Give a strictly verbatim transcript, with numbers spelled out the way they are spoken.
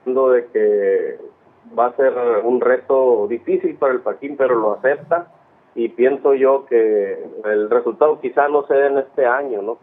de que va a ser un reto difícil para el Paquín, pero lo acepta, y pienso yo que el resultado quizá no se dé en este año, ¿no?